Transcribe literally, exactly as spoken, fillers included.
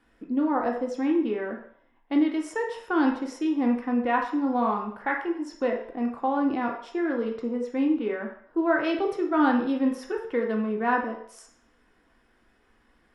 nor of his reindeer, and it is such fun to see him come dashing along, cracking his whip and calling out cheerily to his reindeer, who are able to run even swifter than we rabbits.